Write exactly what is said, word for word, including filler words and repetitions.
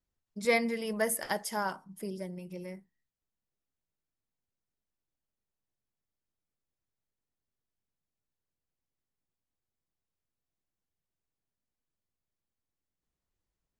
Generally बस अच्छा feel करने के लिए।